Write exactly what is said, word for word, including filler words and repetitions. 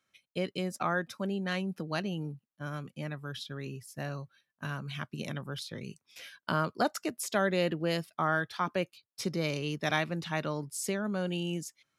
It is our twenty-ninth wedding um, anniversary. So um, happy anniversary. Uh, let's get started with our topic today that I've entitled Ceremonies